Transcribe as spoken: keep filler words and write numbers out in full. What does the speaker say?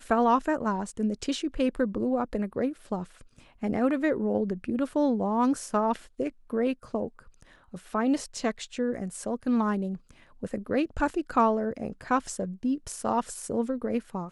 fell off at last, and the tissue paper blew up in a great fluff, and out of it rolled a beautiful, long, soft, thick gray cloak of finest texture and silken lining, with a great puffy collar and cuffs of deep, soft, silver gray fox.